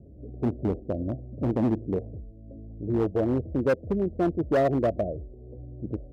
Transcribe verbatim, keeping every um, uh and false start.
fünf dann, ne? Und dann die Flucht. Leo Bong ist schon seit fünfundzwanzig Jahren dabei.